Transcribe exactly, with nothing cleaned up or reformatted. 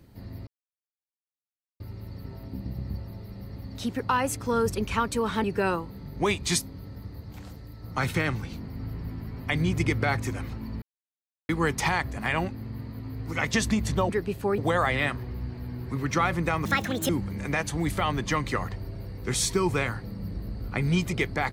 Keep your eyes closed and count to a hundred. You go. Wait, just... My family. I need to get back to them. We were attacked, and I don't... Look, I just need to know before where I am. We were driving down the five twenty-two, and that's when we found the junkyard. They're still there. I need to get back.